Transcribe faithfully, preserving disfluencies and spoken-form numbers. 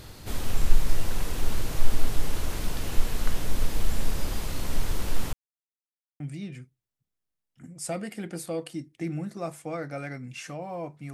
Um vídeo. Sabe aquele pessoal que tem muito lá fora, galera em shopping